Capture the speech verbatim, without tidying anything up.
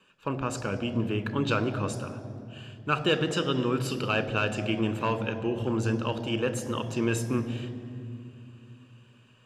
von Pascal Biedenweg und Gianni Costa. Nach der bitteren null zu drei Pleite gegen den VfL Bochum sind auch die letzten Optimisten